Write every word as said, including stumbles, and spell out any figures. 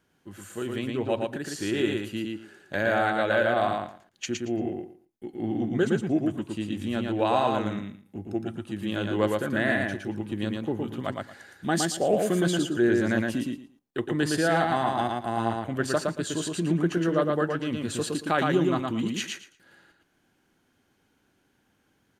foi vendo o hobby crescer, que é, a galera, tipo, o, o mesmo público que vinha do Alan, o público que vinha do Aftermath, o público que vinha do Covil, tudo mais. Mas qual foi a minha surpresa, né? Que eu comecei a, a, a conversar com pessoas que nunca tinham jogado board game, pessoas que caíam na Twitch